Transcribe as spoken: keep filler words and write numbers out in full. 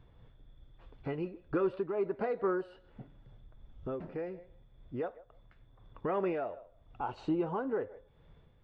And he goes to grade the papers. Okay. Yep. Romeo, I see a hundred.